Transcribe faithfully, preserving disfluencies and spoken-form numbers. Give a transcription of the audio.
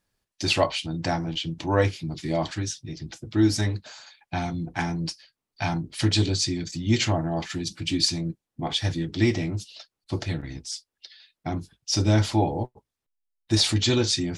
disruption and damage and breaking of the arteries, leading to the bruising, um, and um, fragility of the uterine arteries, producing much heavier bleeding for periods. Um, so therefore, this fragility of